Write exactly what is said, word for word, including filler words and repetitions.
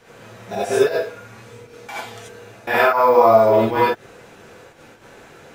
That's it. Now uh, we went